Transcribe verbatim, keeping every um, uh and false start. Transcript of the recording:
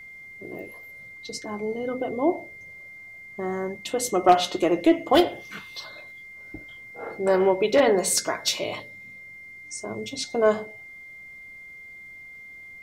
No, just add a little bit more and twist my brush to get a good point. And then we'll be doing this scratch here. So I'm just going to